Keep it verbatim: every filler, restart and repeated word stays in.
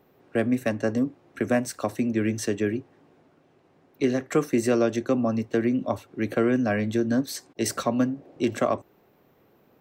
Remifentanil prevents coughing during surgery. Electrophysiological monitoring of recurrent laryngeal nerves is common intraoperatively.